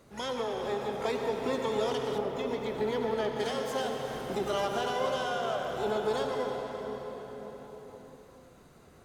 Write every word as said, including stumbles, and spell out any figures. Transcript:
Malo en el país completo, y ahora que se nos tiene que teníamos una esperanza de trabajar ahora en el verano